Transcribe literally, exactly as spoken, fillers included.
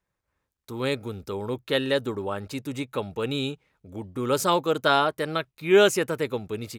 तुवें गुंतवणूक केल्ल्या दुडवांची तुजी कंपनी गुड्डुलसांव करता तेन्ना किळस येता ते कंपनीची.